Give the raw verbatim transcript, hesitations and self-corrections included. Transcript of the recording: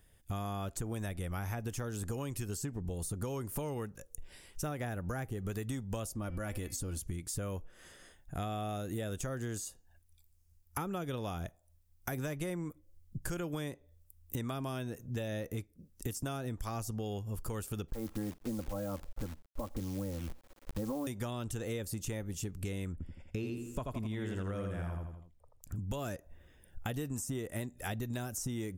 uh, to win that game. I had the Chargers going to the Super Bowl. So going forward, it's not like I had a bracket, but they do bust my bracket, so to speak. So, uh, yeah, the Chargers, I'm not going to lie. I, that game could have went, in my mind, that it it's not impossible, of course, for the Patriots in the playoffs to fucking win. They've only gone to the A F C Championship game eight fucking years in a row now. But I didn't see it, and I did not see it